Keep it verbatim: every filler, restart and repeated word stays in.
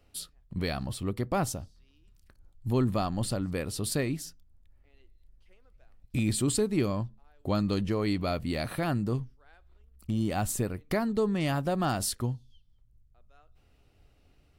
Veamos lo que pasa. Volvamos al verso seis. Y sucedió cuando yo iba viajando y acercándome a Damasco,